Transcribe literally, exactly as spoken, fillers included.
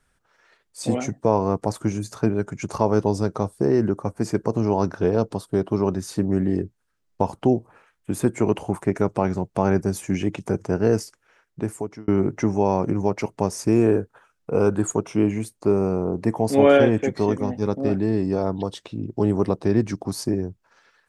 Si tu Ouais, pars, euh, parce que je sais très bien que tu travailles dans un café, et le café, c'est pas toujours agréable parce qu'il y a toujours des stimuli partout. Tu sais, tu retrouves quelqu'un, par exemple, parler d'un sujet qui t'intéresse. Des fois, tu, tu vois une voiture passer. Euh, des fois, tu es juste euh, ouais, déconcentré et tu peux effectivement. regarder la Ouais. télé. Il y a un match qui, au niveau de la télé, du coup, c'est,